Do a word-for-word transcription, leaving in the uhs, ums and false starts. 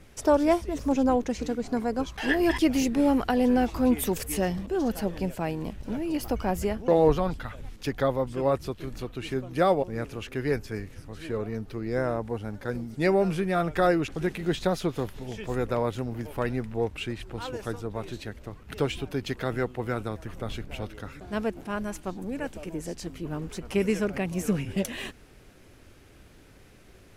Historię? Więc może nauczę się czegoś nowego? No ja kiedyś byłam, ale na końcówce. Było całkiem fajnie. No i jest okazja. Koleżanka ciekawa była, co tu, co tu się działo. Ja troszkę więcej się orientuję, a Bożenka nie łomżynianka, już od jakiegoś czasu to opowiadała, że mówi, fajnie było przyjść, posłuchać, zobaczyć, jak to ktoś tutaj ciekawie opowiada o tych naszych przodkach. Nawet pana z Pawłomira tu kiedyś zaczepiłam, czy kiedyś zorganizuję.